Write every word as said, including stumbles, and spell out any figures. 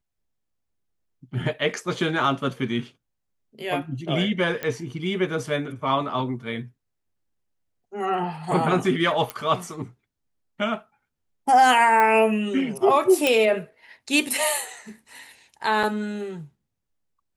Extra schöne Antwort für dich. Und Ja, ich toll. liebe es, ich liebe das, wenn Frauen Augen drehen. Man kann Aha. sich wie oft kratzen. Ähm, okay. Gibt, ähm,